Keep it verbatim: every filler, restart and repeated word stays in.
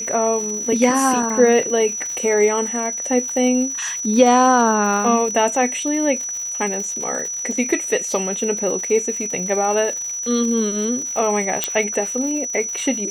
um like yeah. secret like carry-on hack type thing. Yeah. Oh, that's actually like kind of smart because you could fit so much in a pillowcase if you think about it. Mm-hmm. Oh my gosh, I definitely I should use